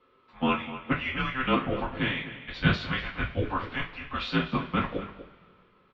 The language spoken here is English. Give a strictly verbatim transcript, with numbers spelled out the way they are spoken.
money, but you know you're not overpaying. It's estimated that over fifty percent of medical